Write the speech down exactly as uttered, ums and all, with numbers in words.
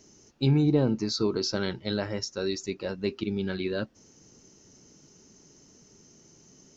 Inmigrantes sobresalen en las estadísticas de criminalidad.